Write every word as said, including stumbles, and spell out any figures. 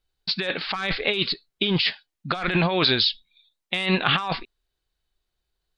that five eighths inch garden hoses and half